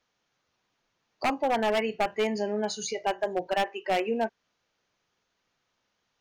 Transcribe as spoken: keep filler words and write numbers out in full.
Com poden haver-hi patents en una societat democràtica i una